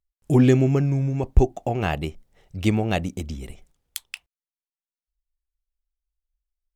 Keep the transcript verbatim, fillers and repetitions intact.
Olemo manumu mapok ong'adi gi mong'adi e diere.